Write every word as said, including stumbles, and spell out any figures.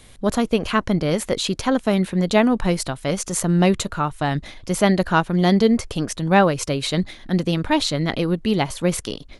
What I think happened is that she telephoned from the General Post Office to some motor car firm to send a car from London to Kingston railway station under the impression that it would be less risky.